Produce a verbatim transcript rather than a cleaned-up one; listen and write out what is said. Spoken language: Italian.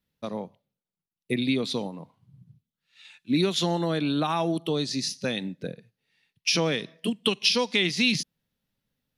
sarò e l'io sono. L'io sono è l'autoesistente, cioè tutto ciò che esiste